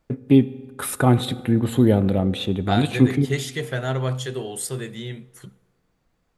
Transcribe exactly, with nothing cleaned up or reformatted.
hep bir kıskançlık duygusu uyandıran bir şeydi bende. Ben de ve Çünkü keşke Fenerbahçe'de olsa dediğim